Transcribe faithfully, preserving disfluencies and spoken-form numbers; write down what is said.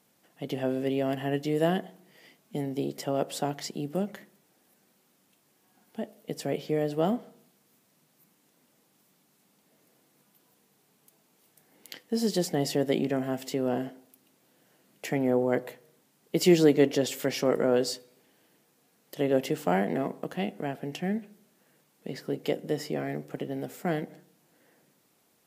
I do have a video on how to do that in the Toe Up Socks ebook, but it's right here as well. This is just nicer that you don't have to uh, turn your work. It's usually good just for short rows. Did I go too far? No. Okay, wrap and turn. Basically get this yarn, put it in the front,